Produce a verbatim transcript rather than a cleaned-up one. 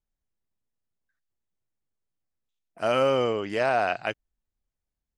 Oh, yeah. I